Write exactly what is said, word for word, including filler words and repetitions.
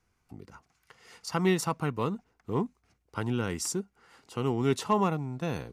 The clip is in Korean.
입니다. 삼일사팔 번 응? 바닐라 아이스? 저는 오늘 처음 알았는데